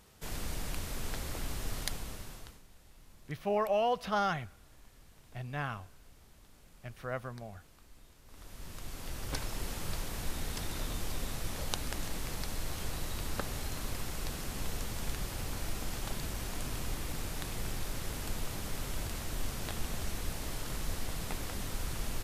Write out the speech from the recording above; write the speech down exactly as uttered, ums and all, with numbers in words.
before all time, and now, and forevermore.